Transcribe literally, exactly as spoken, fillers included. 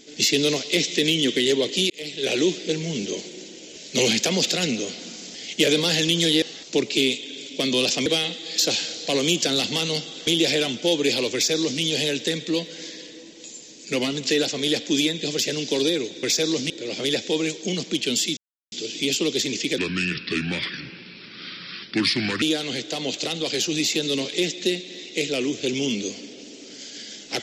diciéndonos, este niño que llevo aquí es la luz del mundo. Nos lo está mostrando. Y además el niño lleva, porque cuando la familia esas palomitas en las manos, las familias eran pobres, al ofrecer los niños en el templo, normalmente las familias pudientes ofrecían un cordero, ofrecer los niños, pero las familias pobres unos pichoncitos. Y eso es lo que significa también esta imagen. Por eso María nos está mostrando a Jesús diciéndonos, este es la luz del mundo.